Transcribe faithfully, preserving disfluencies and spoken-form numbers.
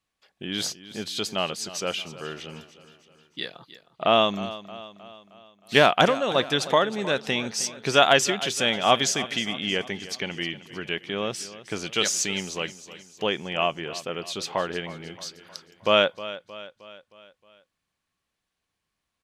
You just it's just not a Succession version. Yeah. Um, yeah, I don't know. Like, there's part of me that thinks, because I, I see what you're saying. Obviously, P V E, I think it's going to be ridiculous because it just yep. seems like blatantly obvious that it's just hard hitting nukes. But